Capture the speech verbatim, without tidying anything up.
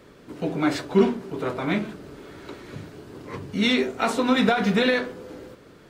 um pouco mais cru o tratamento. E a sonoridade dele é